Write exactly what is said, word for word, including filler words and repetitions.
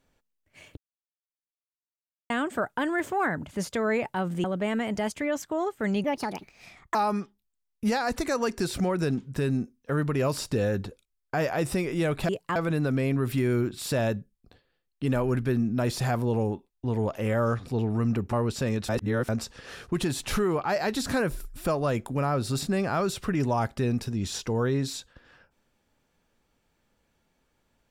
Down for Unreformed, the story of the Alabama Industrial School for Negro Children. Um, yeah, I think I like this more than than everybody else did. I, I think, you know, Kevin in the main review said, you know, it would have been nice to have a little little air, little room to bar, was saying it's near fence, which is true. I, I just kind of felt like when I was listening, I was pretty locked into these stories.